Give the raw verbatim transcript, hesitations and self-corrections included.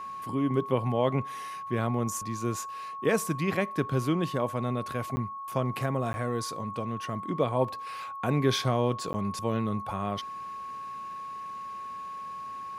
Früh Mittwochmorgen. Wir haben uns dieses erste direkte persönliche Aufeinandertreffen von Kamala Harris und Donald Trump überhaupt angeschaut und wollen ein paar